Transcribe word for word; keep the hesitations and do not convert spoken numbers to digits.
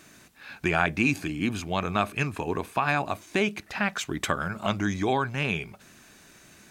The I D thieves want enough info to file a fake tax return under your name.